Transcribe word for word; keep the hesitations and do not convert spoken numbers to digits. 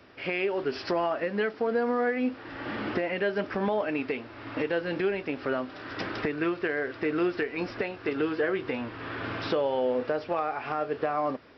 hay or the straw in there for them already, then it doesn't promote anything. It doesn't do anything for them. They lose their they lose their instinct. They lose everything. So that's why I have it down.